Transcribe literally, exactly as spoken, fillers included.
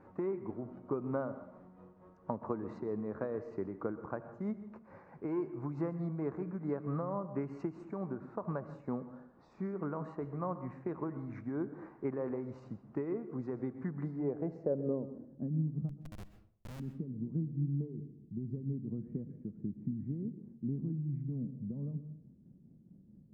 T, groupe commun entre le C N R S et l'école pratique, et vous animez régulièrement des sessions de formation sur l'enseignement du fait religieux et la laïcité. Vous avez publié récemment un ouvrage dans lequel vous résumez des années de recherche sur ce sujet, les religions dans l'enseignement